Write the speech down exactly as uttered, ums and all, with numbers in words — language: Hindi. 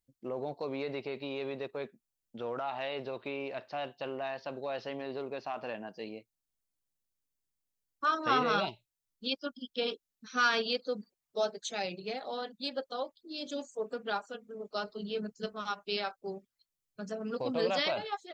लोगों को भी ये दिखे कि ये भी देखो एक जोड़ा है जो कि अच्छा चल रहा है, सबको ऐसे ही मिलजुल के साथ रहना चाहिए। हाँ हाँ सही हाँ, रहेगा। ये तो ठीक है। हाँ, ये तो बहुत अच्छा आइडिया है। और ये बताओ कि ये जो फोटोग्राफर भी होगा तो ये मतलब वहां पे आपको, मतलब हम लोग को मिल जाएगा फोटोग्राफर, या फिर